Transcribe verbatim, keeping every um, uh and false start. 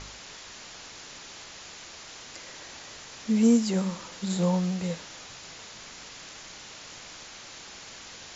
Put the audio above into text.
видео зомби